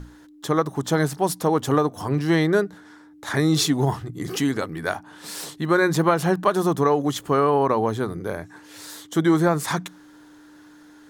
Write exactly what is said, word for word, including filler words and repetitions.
전라도 고창에서 버스 타고 전라도 광주에 있는 단식원 일주일 갑니다. 이번엔 제발 살 빠져서 돌아오고 싶어요 라고 하셨는데 저도 요새 한 사